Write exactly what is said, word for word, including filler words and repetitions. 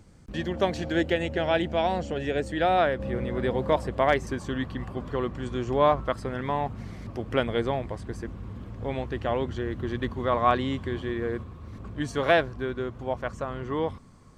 Je dis tout le temps que si je devais gagner qu'un rallye par an, je choisirais celui-là. Et puis au niveau des records, c'est pareil, c'est celui qui me procure le plus de joie personnellement, pour plein de raisons, parce que c'est au Monte-Carlo que j'ai, que j'ai découvert le rallye, que j'ai eu ce rêve de, de pouvoir faire ça un jour.